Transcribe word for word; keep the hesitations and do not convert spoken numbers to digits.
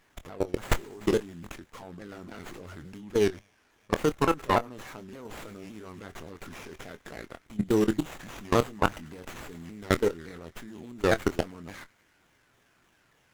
روابط اولیا یعنی که کاملا از راه دوره و فکر کنم تقریبا از همه استانهای ایران بچه ها توش شرکت کردن. این دوره هیچ نیاز محدودیت سنی نداره و توی اون ظرف زمان